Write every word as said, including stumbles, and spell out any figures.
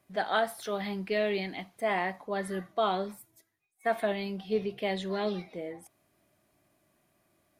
The Austro-Hungarian attack was repulsed, suffering heavy casualties.